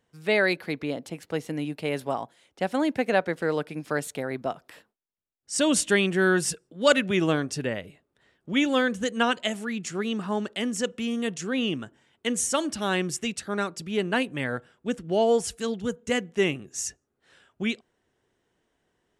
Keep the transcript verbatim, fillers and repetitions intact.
Very creepy. It takes place in the U K as well. Definitely pick it up if you're looking for a scary book. So, strangers, what did we learn today? We learned that not every dream home ends up being a dream, and sometimes they turn out to be a nightmare with walls filled with dead things. We